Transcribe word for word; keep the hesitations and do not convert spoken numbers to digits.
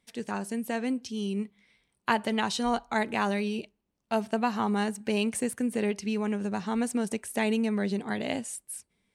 two thousand seventeen at the National Art Gallery of the Bahamas, Banks is considered to be one of the Bahamas' most exciting emergent artists.